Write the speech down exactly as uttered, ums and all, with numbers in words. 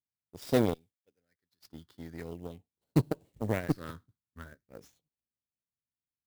the singing, but then I could just E Q the old one. Right. So, right. That's